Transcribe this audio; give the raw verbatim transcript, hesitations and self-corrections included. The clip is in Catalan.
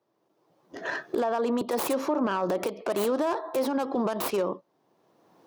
La delimitació formal d'aquest període és una convenció.